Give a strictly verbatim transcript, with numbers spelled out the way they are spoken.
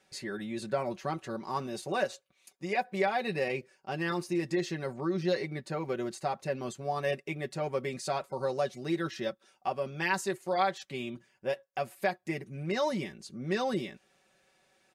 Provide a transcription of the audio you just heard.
here, to use a Donald Trump term, on this list. The F B I today announced the addition of Ruja Ignatova to its top ten most wanted, Ignatova being sought for her alleged leadership of a massive fraud scheme that affected millions, millions